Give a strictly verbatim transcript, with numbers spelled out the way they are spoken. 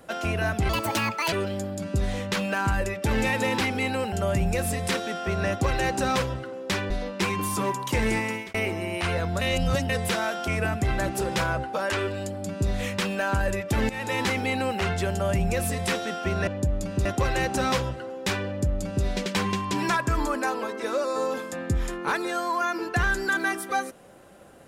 It's okay, I'm going to talk it. I'm not on a balloon. Nari to any minute, you're knowing a city pipin. Nadumunango, and you, I'm done, I'm express.